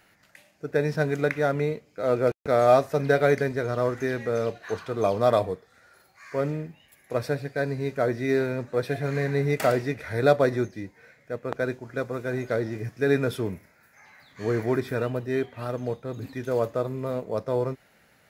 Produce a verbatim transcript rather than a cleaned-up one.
तर त्यांनी सांगितलं की आम्ही आज संध्याकाळी त्यांच्या घरावरती पोस्टर लावणार आहोत, पण प्रशासकांनी ही काळजी प्रशासनाने ही काळजी घ्यायला पाहिजे होती. त्या प्रकारे कुठल्या प्रकारे ही काळजी घेतलेली नसून वैभववाडी शहरामध्ये फार मोठं भीतीचं वातावरण वातावरण